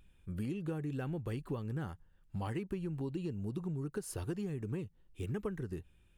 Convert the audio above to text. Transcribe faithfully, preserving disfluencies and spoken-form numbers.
Wheel card இல்லாம bike வாங்குனா மழை பெய்யும் போது என் முதுகு முழுக்க சகதியாயிடுமே, என்ன பண்றது?